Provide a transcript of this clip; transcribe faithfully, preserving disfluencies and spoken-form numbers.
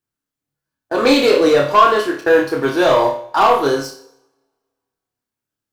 Immediately upon his return to Brazil, Alves